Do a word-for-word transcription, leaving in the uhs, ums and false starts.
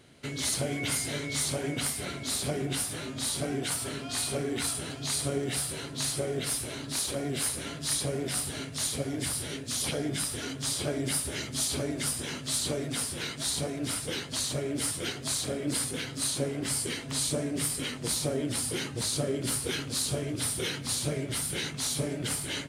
Save, save, save, save, save, save, save, save, save, save, save, save, save, save, save, save, save, save, save, save, save, save, save, save, save, save, save.